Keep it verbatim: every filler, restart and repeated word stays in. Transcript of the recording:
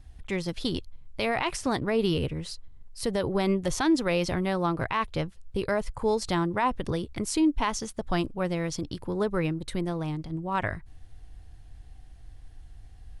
conductors of heat. They are excellent radiators, so that when the sun's rays are no longer active, the Earth cools down rapidly and soon passes the point where there is an equilibrium between the land and water.